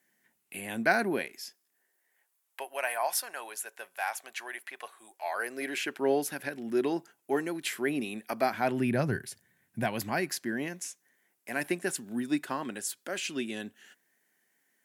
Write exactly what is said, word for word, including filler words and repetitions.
and bad ways. But what I also know is that the vast majority of people who are in leadership roles have had little or no training about how to lead others. That was my experience. And I think that's really common, especially in